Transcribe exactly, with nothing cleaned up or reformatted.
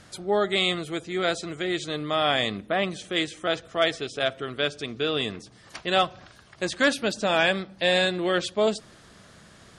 War games with U S invasion in mind. Banks face fresh crisis after investing billions. You know, it's Christmas time, and we're supposed